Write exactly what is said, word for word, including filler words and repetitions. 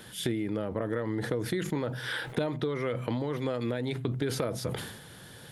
и на программу Михаила Фишмана, там тоже можно на них подписаться.